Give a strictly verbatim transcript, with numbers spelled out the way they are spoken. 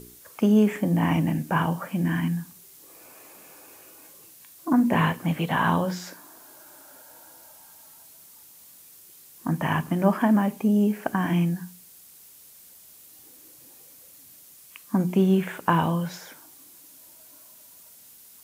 tief in deinen Bauch hinein und atme wieder aus und atme noch einmal tief ein und tief aus